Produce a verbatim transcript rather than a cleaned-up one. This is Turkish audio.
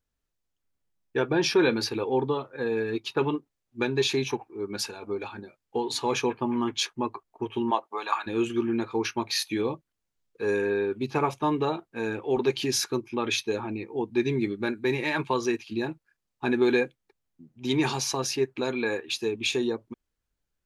Ya ben şöyle mesela orada e, kitabın bende şeyi çok e, mesela böyle hani o savaş ortamından çıkmak, kurtulmak böyle hani özgürlüğüne kavuşmak istiyor. E, bir taraftan da e, oradaki sıkıntılar işte hani o dediğim gibi ben beni en fazla etkileyen hani böyle dini hassasiyetlerle işte bir şey yapmak